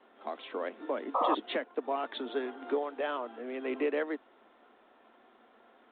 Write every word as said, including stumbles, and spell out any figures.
Hawks Troy. But just check the boxes going down. I mean, they did everything.